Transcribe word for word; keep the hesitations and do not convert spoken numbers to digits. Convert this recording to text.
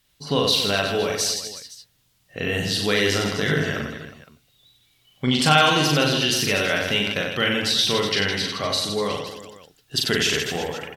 close for that voice, and his way is unclear to him. When you tie all these messages together, I think that Brendan's historic journeys across the world is pretty straightforward.